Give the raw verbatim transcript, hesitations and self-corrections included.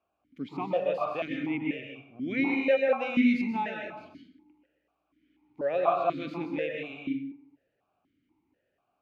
For some of us, that may be way up in the East nineties. For others of us, it may be